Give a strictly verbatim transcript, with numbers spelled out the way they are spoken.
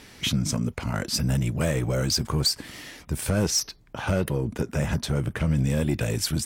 on the pirates in any way, whereas of course the first hurdle that they had to overcome in the early days was